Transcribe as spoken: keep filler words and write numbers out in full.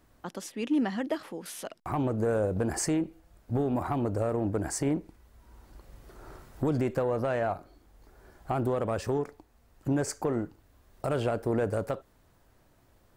التصوير لماهر دغفوس. محمد بن حسين، بو محمد هارون بن حسين، ولدي توا ضايع عنده أربع شهور، الناس كل رجعت ولادها تق